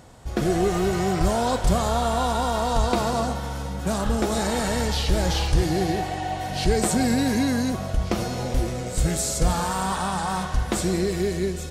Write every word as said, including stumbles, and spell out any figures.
Jésus, Jésus, ça,